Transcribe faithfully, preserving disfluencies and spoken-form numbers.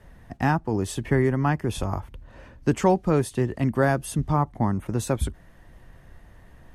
Apple is superior to Microsoft. The troll posted and grabbed some popcorn for the subsequent